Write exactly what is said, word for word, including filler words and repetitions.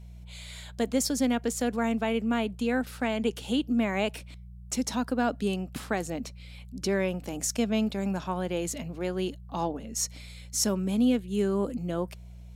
But this was an episode where I invited my dear friend, Kate Merrick, to talk about being present during Thanksgiving, during the holidays, and really always. So many of you know